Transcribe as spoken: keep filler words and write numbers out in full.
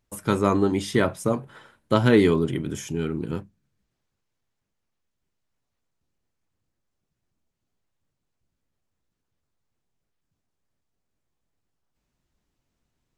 kazandığım işi yapsam daha iyi olur gibi düşünüyorum ya.